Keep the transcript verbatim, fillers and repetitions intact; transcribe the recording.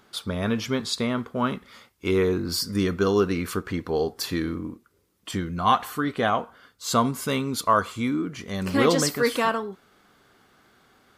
management standpoint is the ability for people to to not freak out. Some things are huge and Can will I just make freak us... out a